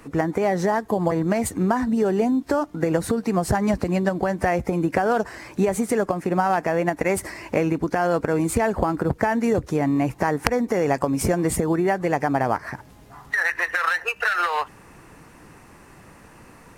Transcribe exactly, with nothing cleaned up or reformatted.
plantea ya como el mes más violento de los últimos años, teniendo en cuenta este indicador, y así se lo confirmaba a Cadena tres el diputado provincial Juan Cruz Cándido, quien está al frente de la Comisión de Seguridad de la Cámara Baja. Desde que se registran los